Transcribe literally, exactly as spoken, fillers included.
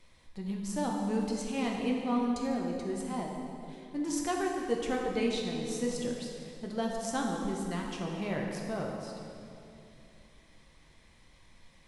Then himself moved his hand involuntarily to his head, and discovered that the trepidation of his sisters had left some of his natural hair exposed.